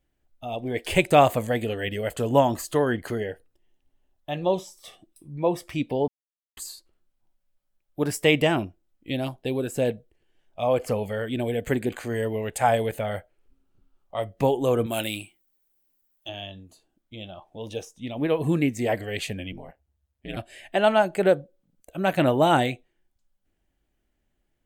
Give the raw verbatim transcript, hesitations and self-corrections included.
Uh, we were kicked off of regular radio after a long, storied career. And most most people would have stayed down. You know, they would have said, oh, it's over. You know, we had a pretty good career. We'll retire with our our boatload of money. And, you know, we'll just, you know, we don't, who needs the aggravation anymore? You know, and I'm not going to, I'm not going to lie.